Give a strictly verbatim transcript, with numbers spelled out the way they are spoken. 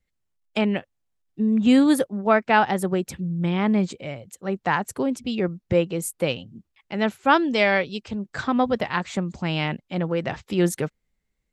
and use workout as a way to manage it. Like that's going to be your biggest thing. And then from there, you can come up with an action plan in a way that feels good.